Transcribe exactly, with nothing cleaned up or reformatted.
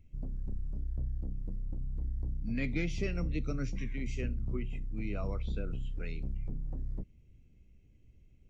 Negation of the Constitution which we ourselves framed.